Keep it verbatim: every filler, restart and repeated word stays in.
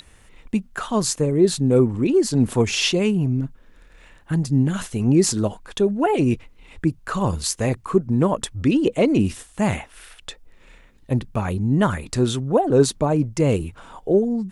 because there is no reason for shame, and nothing is locked away, because there could not be any theft. And by night as well as by day, all